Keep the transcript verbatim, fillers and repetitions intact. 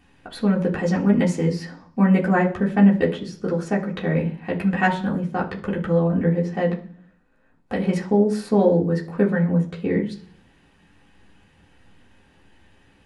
Perhaps one of the peasant witnesses, or Nikolai Parfenovich's little secretary, had compassionately thought to put a pillow under his head, but his whole soul was quivering with tears.